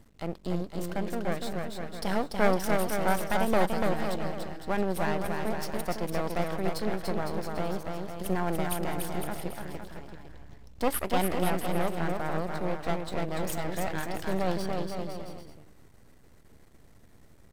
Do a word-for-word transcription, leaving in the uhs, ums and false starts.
and E is controversial. To help process caused by the lobe region, one resides which is that the lobe region of the vowel space is now less densely occupied. This again allows the lobe vowel to reject the low central articulation.